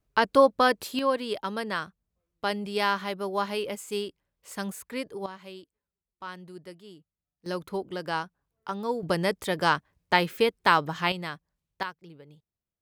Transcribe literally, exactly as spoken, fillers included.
ꯑꯇꯣꯞꯄ ꯊꯤꯑꯣꯔꯤ ꯑꯃꯅ ꯄꯥꯟꯗ꯭ꯌ ꯍꯥꯏꯕ ꯋꯥꯍꯩ ꯑꯁꯤ ꯁꯪꯁꯀ꯭ꯔꯤꯠ ꯋꯥꯍꯩ ꯄꯥꯟꯗꯨꯗꯒꯤ ꯂꯧꯊꯣꯛꯂꯒ ꯑꯉꯧꯕ ꯅꯠꯇ꯭ꯔꯒ ꯇꯥꯏꯐꯦꯠ ꯇꯥꯕ ꯍꯥꯏꯅ ꯇꯥꯛꯂꯤꯕꯅꯤ꯫